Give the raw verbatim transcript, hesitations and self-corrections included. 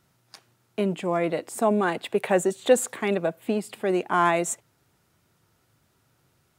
enjoyed it so much because it's just kind of a feast for the eyes.